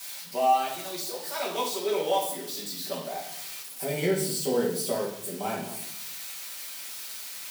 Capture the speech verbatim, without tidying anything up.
But, you know, he still kind of looks a little off here since he's come back. I mean, here's the story to start in my mind.